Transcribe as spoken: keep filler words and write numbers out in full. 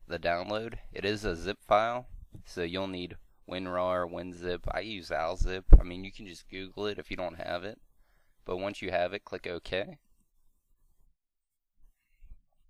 the download. It is a zip file, so you'll need WinRAR, WinZip. I use AlZip. I mean, you can just Google it if you don't have it. But once you have it, click OK.